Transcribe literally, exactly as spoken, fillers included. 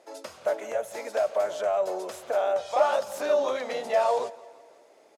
Так я всегда, пожалуйста, поцелуй меня.